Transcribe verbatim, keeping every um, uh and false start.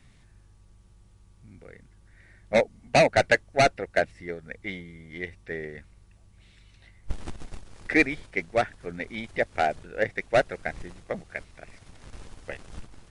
Bueno. Oh, vamos a cantar cuatro canciones y este Cris que guasco y te este cuatro canciones vamos a cantar. Bueno.